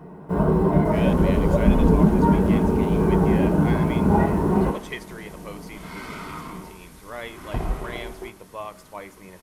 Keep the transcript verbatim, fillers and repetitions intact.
Good, man. Excited to talk this weekend's game with you. I mean, so much history in the postseason between these two teams, right? Like, the Rams beat the Bucs twice in the N F L.